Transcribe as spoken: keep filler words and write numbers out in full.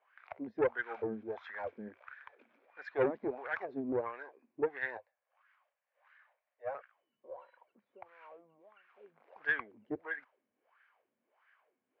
Let me see what big old bird nest you got there. That's good. I can, I can zoom more on it. Move your hand. Yeah. Dude, get ready.